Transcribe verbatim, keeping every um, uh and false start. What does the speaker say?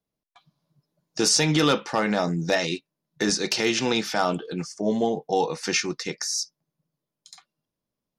The singular pronoun "they" is occasionally found in formal or official texts.